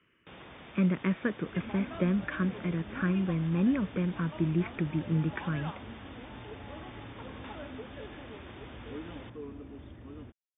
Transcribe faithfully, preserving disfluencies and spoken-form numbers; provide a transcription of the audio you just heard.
and the effort to assess them comes at a time when many of them are believed to be in decline.